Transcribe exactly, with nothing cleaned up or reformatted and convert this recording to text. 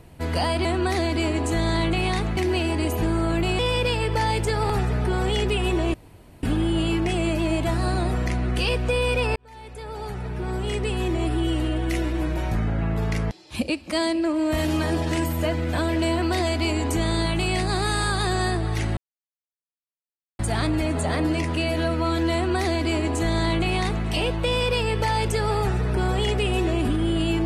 कर मर जाने मेरे सोने रे बाजो कोई भी नहीं मेरा के तेरे बाजो कोई भी नहीं कानू अनंत सताने मर जाने जान जान के रोने मर जाने के तेरे बाजो कोई भी नहीं।